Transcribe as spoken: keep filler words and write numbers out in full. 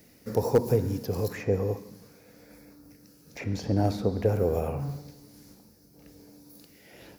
pochopení toho všeho, čím si nás obdaroval.